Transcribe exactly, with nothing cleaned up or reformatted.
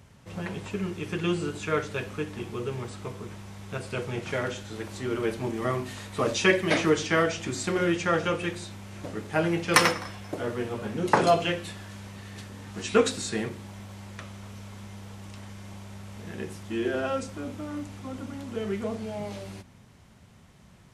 It shouldn't. If it loses its charge that quickly, well then we're scuppered. That's definitely charged because I can see by the way it's moving around. So I check to make sure it's charged. Two similarly charged objects repelling each other. I bring up a neutral object, which looks the same. And it's just about going to bring it. There we go. Yay.